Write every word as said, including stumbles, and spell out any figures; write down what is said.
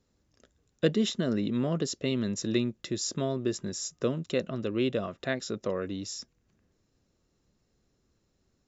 additionally modest payments linked to small business don't get on the radar of tax authorities